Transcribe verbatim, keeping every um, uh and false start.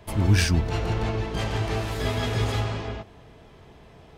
في وجهه.